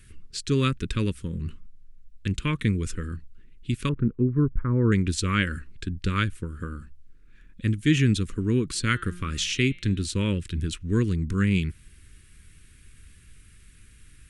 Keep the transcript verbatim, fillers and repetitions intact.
still at the telephone, and talking with her, he felt an overpowering desire to die for her, and visions of heroic sacrifice shaped and dissolved in his whirling brain.